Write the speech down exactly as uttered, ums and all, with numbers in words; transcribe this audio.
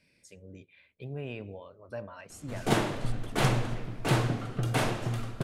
经历，因为我我在马来西亚的时候就是